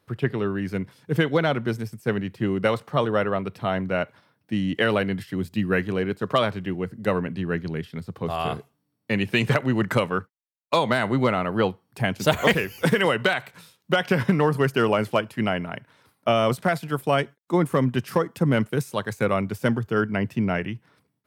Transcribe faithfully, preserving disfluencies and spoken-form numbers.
particular reason. If it went out of business in seventy-two, that was probably right around the time that the airline industry was deregulated. So it probably had to do with government deregulation as opposed uh. to anything that we would cover. Oh, man, we went on a real tangent. Sorry. Okay, anyway, back back to Northwest Airlines Flight two ninety-nine. Uh, it was a passenger flight going from Detroit to Memphis, like I said, on December third, nineteen ninety.